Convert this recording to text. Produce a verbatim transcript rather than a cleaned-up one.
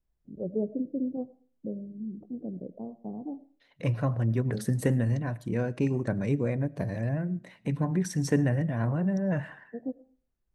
vừa vừa xinh xinh thôi, đừng, không cần phải to quá đâu. Em không hình dung được xinh xinh là thế nào chị ơi, cái gu thẩm mỹ của em nó tệ lắm, em không biết xinh xinh là thế nào hết á. Thế thôi,